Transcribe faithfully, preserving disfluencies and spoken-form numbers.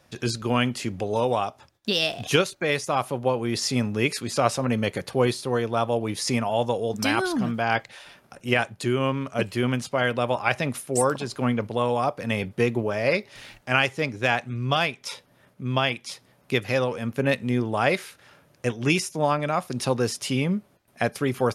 is going to blow up. Yeah. Just based off of what we've seen leaks. We saw somebody make a Toy Story level. We've seen all the old Doom. maps come back. Yeah, Doom, a Doom-inspired level. I think Forge is going to blow up in a big way. And I think that might, might give Halo Infinite new life, at least long enough until this team at three four